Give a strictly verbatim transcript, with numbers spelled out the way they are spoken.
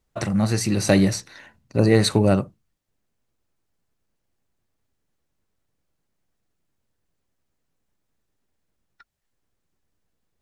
No sé si los hayas, los hayas jugado.